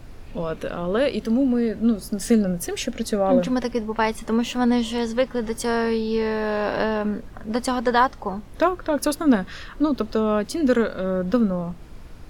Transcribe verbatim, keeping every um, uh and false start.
От, але і тому ми ну, сильно над цим ще працювали. Чому так відбувається? Тому що вони ж звикли до цього, до цього додатку? Так, так, це основне. Ну, тобто, Tinder давно